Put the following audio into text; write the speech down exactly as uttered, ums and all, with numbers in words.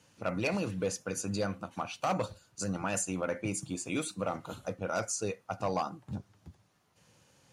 Проблемой в беспрецедентных масштабах занимается Европейский союз в рамках операции «Аталанта».